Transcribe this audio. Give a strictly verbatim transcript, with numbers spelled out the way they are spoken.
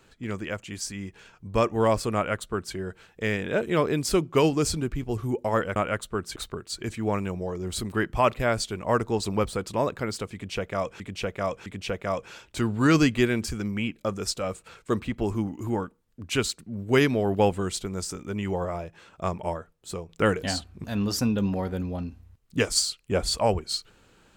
you know, the F G C, but we're also not experts here. And, you know, and so go listen to people who are not experts, experts, if you want to know more. There's some great podcasts and articles and websites and all that kind of stuff you can check out. You can check out, you can check out to really get into the meat of this stuff from people who, who are just way more well-versed in this than you or I um, are. So there it is. Yeah. And listen to more than one. Yes. Yes. Always.